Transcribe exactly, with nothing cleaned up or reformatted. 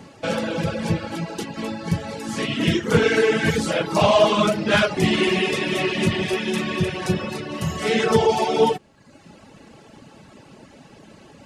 Sie grüßen von der Bier, sie rufen